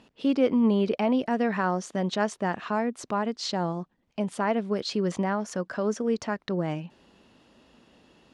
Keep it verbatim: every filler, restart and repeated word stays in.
He didn't need any other house than just that hard spotted shell, inside of which he was now so cozily tucked away.